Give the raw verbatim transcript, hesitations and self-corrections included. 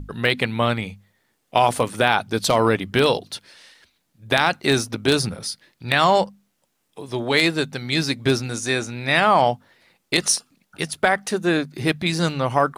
making money off of that that's already built. That is the business. Now, the way that the music business is now, it's it's back to the hippies and the hardcore